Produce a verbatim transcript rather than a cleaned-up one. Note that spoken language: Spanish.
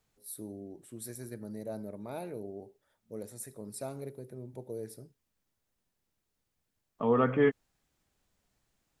su- sus heces de manera normal o, o las hace con sangre? Cuéntame un poco de eso. Ahora que